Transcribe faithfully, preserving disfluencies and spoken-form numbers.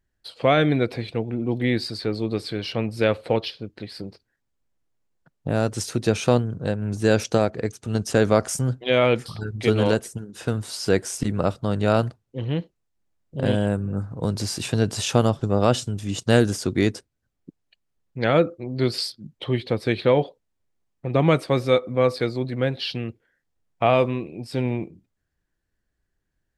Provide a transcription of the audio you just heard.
Vor allem in der Technologie ist es ja so, dass wir schon sehr fortschrittlich sind. Ja, das tut ja schon ähm, sehr stark exponentiell wachsen. Ja, Vor g- allem so in den genau. letzten fünf, sechs, sieben, acht, neun Jahren. Mhm. Mhm. Ähm, und das, ich finde das schon auch überraschend, wie schnell das so geht. Ja, das tue ich tatsächlich auch. Und damals war es, ja- war es ja so, die Menschen haben, sind